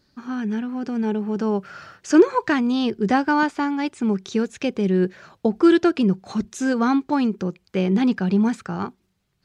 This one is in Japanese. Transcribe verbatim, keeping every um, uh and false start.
ああ、なるほどなるほど。その他に宇田川さんがいつも気をつけてる送る時のコツ、ワンポイントって何かありますか？